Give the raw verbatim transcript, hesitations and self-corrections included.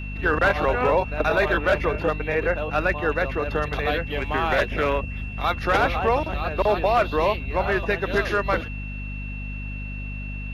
Your retro, bro. I like your retro Terminator. I like your retro Terminator. With your retro. I'm trash, bro. No mod, bro. You want me to take a picture of my